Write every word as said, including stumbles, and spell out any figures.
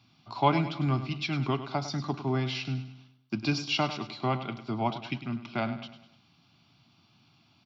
According to Norwegian Broadcasting Corporation, the discharge occurred at the water treatment plant